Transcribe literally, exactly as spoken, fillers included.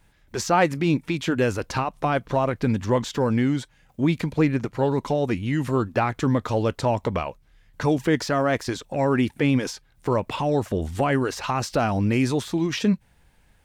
Besides being featured as a top five product in the drugstore news, we completed the protocol that you've heard Doctor McCullough talk about. Cofix R X is already famous for a powerful virus-hostile nasal solution.